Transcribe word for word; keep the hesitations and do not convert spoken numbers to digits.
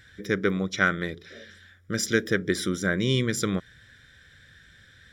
طب مکمل مثل طب سوزنی، مثل